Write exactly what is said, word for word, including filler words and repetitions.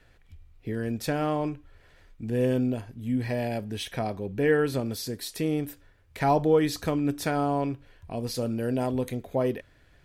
here in town. Then you have the Chicago Bears on the sixteenth. Cowboys come to town. All of a sudden, they're not looking quite